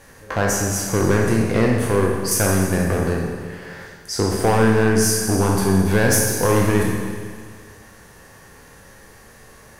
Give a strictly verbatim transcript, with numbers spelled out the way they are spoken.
prices for renting and for selling them in Berlin. So foreigners who want to invest, or even